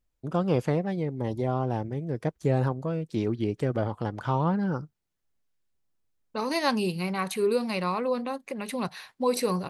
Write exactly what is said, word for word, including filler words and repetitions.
Cũng có nghề phép á, nhưng mà do là mấy người cấp trên không có chịu duyệt cho bài hoặc làm khó đó. Đó thế là nghỉ ngày nào trừ lương ngày đó luôn đó. Cái- nói chung là môi trường dạo